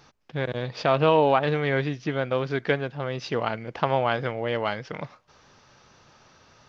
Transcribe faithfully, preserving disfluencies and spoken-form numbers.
对，小时候我玩什么游戏基本都是跟着他们一起玩的，他们玩什么我也玩什么。